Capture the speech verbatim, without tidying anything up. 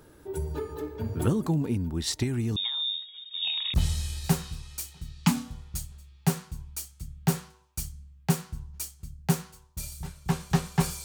Welkom in Wisteria.